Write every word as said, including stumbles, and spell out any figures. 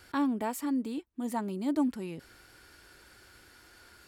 आं दासान्दि मोजाङैनो दंथ'यो।